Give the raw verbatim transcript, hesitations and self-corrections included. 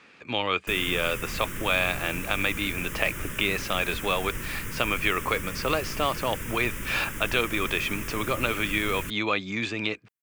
More of the uh, the software and, and maybe even the tech, the gear side as well with some of your equipment. So let's start off with Adobe Audition. So we've got an overview of you are using it